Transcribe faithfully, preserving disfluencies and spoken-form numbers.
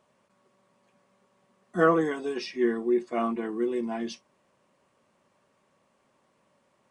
Earlier this year we found a really nice